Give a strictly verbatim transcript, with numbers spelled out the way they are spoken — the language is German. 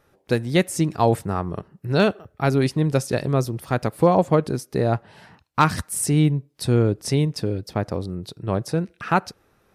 der jetzigen Aufnahme, ne? Also ich nehme das ja immer so einen Freitag vorher auf, heute ist der achtzehnter zehnter zweitausendneunzehn, hat